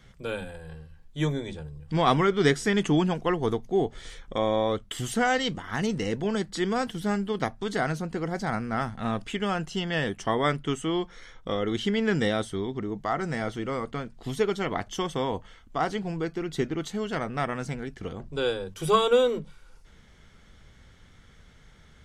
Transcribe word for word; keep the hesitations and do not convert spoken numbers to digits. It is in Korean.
네. 이용균 기자는요? 뭐 아무래도 넥센이 좋은 성과를 거뒀고 어, 두산이 많이 내보냈지만 두산도 나쁘지 않은 선택을 하지 않았나. 어, 필요한 팀의 좌완 투수 어, 그리고 힘 있는 내야수 그리고 빠른 내야수 이런 어떤 구색을 잘 맞춰서 빠진 공백들을 제대로 채우지 않았나라는 생각이 들어요. 네, 두산은